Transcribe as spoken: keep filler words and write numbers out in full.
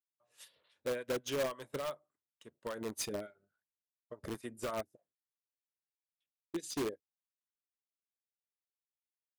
eh, da geometra che poi non si è concretizzata. Sì, sì,